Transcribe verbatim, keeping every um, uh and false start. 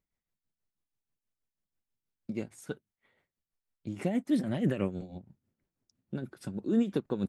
いや、そ意外とじゃないだろう、もう。なんかさ、もうウニとかも